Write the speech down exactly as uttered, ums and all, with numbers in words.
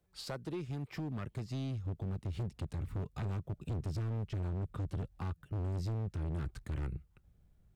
صدر ہند چھُ مرکزی حکومت ہند کہِ طرفہٕ علاقُک انتظام چلاونہٕ خٲطرٕ اکھ نٲظِم تعینات کران۔